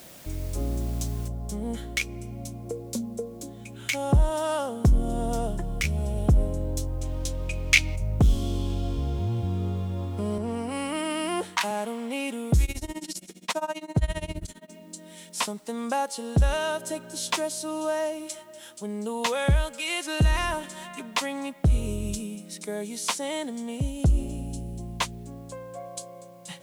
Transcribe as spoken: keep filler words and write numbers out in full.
I don't need a reason just to call your name. Something about your love, take the stress away. When the world gets loud, you bring me peace. Girl, you're sending me